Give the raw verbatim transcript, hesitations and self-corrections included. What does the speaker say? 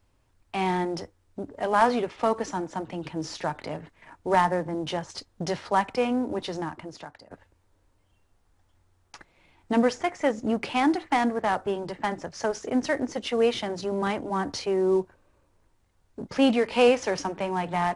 and allows you to focus on something constructive rather than just deflecting, which is not constructive. Number six is you can defend without being defensive. So in certain situations, you might want to plead your case or something like that,